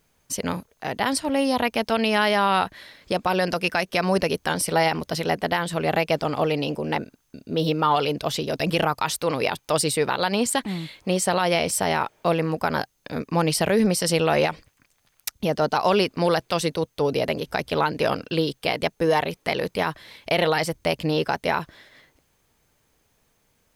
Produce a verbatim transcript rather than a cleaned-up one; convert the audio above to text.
Siinä on dancehallia ja reggaetonia ja, ja paljon toki kaikkia muitakin tanssilajeja, mutta silleen, että dancehall ja reggaeton oli niin kuin ne, mihin mä olin tosi jotenkin rakastunut ja tosi syvällä niissä, mm. niissä lajeissa ja olin mukana monissa ryhmissä silloin ja, ja tota, oli mulle tosi tuttuu tietenkin kaikki lantion liikkeet ja pyörittelyt ja erilaiset tekniikat ja